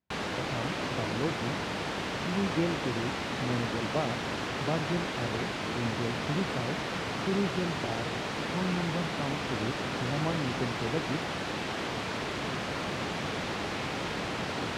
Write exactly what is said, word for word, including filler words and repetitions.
ᱥᱟᱠᱟᱢ ᱰᱟᱣᱩᱱᱞᱳᱰ ᱢᱮ ᱛᱩᱨᱩᱭ ᱜᱮᱞ ᱛᱩᱨᱩᱭ ᱢᱚᱬᱮ ᱜᱮᱞ ᱵᱟᱨ ᱵᱟᱨᱜᱮᱞ ᱟᱨᱮ ᱯᱩᱱᱜᱮᱞ ᱛᱩᱨᱩᱭ ᱥᱟᱭ ᱛᱩᱨᱩᱭ ᱜᱮᱞ ᱵᱟᱨ ᱯᱷᱳᱱ ᱱᱚᱢᱵᱚᱨ ᱥᱟᱶ ᱥᱩᱵᱤᱫᱷ ᱧᱟᱢᱟᱱ ᱧᱩᱛᱩᱢ ᱠᱚ ᱞᱟᱹᱜᱤᱫ